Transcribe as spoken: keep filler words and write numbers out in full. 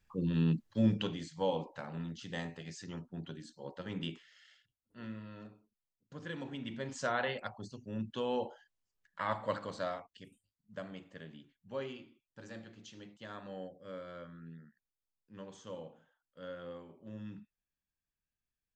un punto di svolta, un incidente che segna un punto di svolta. Quindi mh, potremmo quindi pensare a questo punto a qualcosa che da mettere lì. Vuoi, per esempio, che ci mettiamo, ehm, non lo so, eh, un